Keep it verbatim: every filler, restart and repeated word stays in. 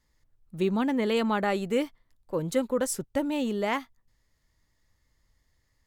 விமான நிலையமாடா இது, கொஞ்சம் கூட சுத்தமே இல்ல.